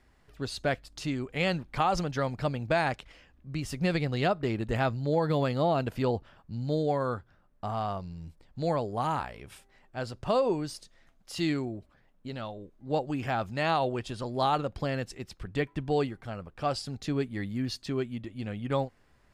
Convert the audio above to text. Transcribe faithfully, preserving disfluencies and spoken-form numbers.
respect to, and Cosmodrome coming back, be significantly updated to have more going on, to feel more um, more alive, as opposed to, you know, what we have now, which is a lot of the planets, it's predictable, you're kind of accustomed to it, you're used to it, you do, you know, you don't